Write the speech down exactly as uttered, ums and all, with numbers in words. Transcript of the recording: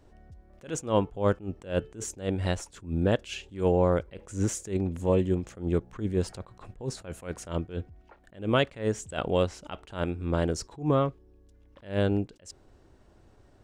That is now important that this name has to match your existing volume from your previous Docker Compose file, for example. And in my case, that was uptime minus Kuma. And as